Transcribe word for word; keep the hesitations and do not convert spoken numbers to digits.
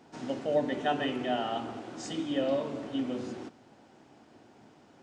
Before becoming uh, C E O, he was